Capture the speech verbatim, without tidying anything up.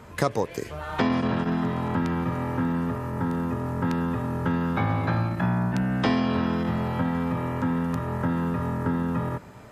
Capote.